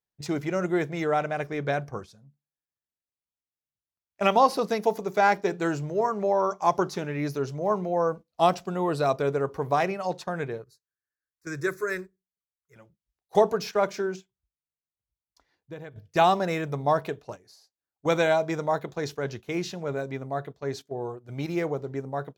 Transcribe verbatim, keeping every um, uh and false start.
to if you don't agree with me, you're automatically a bad person. And I'm also thankful for the fact that there's more and more opportunities, there's more and more entrepreneurs out there that are providing alternatives to the different, you know, corporate structures that have dominated the marketplace, whether that be the marketplace for education, whether that be the marketplace for the media, whether it be the marketplace